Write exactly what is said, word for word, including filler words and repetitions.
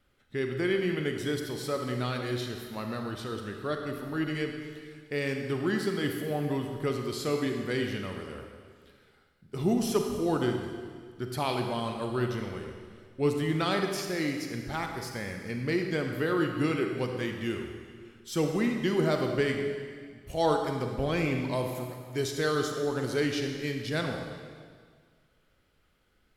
Okay, but they didn't even exist till seventy-nine-ish, if my memory serves me correctly from reading it. And the reason they formed was because of the Soviet invasion over there. Who supported the Taliban originally was the United States and Pakistan, and made them very good at what they do. So we do have a big part in the blame of this terrorist organization in general.